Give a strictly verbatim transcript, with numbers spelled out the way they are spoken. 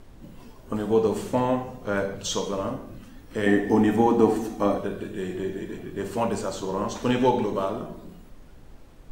au niveau du fonds euh, souverain et au niveau de, euh, de, de, de, de, de, des fonds des assurances, au niveau global,